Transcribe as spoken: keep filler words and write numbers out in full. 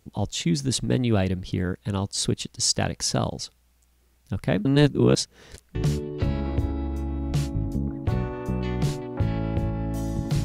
I'll choose this menu item here and I'll switch it to static cells. Okay?